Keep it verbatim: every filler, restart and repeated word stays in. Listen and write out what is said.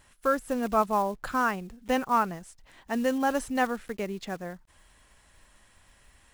first and above all, kind, then honest, and then let us never forget each other.